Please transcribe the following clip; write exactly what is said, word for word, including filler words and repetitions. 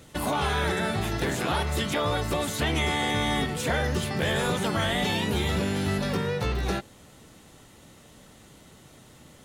Choir, there's lots of joyful singing, church bells are ringing.